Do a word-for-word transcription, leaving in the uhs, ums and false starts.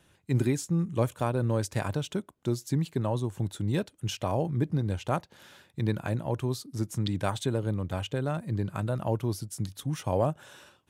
In Dresden läuft gerade ein neues Theaterstück, das ziemlich genauso funktioniert. Ein Stau mitten in der Stadt. In den einen Autos sitzen die Darstellerinnen und Darsteller, in den anderen Autos sitzen die Zuschauer.